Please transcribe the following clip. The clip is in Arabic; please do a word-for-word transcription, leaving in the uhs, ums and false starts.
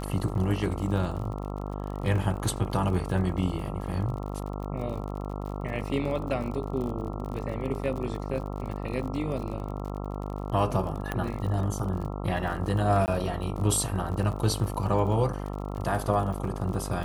في تكنولوجيا جديده احنا القسم بتاعنا بيهتم بيه يعني فاهم. اه يعني في مواد عندكم بتعملوا فيها بروجكتات من الحاجات دي ولا؟ اه طبعا احنا إيه؟ عندنا مثلا يعني عندنا يعني بص احنا عندنا قسم في كهرباء باور، انت عارف طبعا انا في كليه هندسه